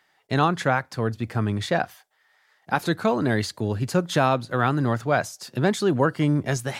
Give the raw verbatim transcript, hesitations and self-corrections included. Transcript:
and on track towards becoming a chef. After culinary school, he took jobs around the Northwest, eventually working as the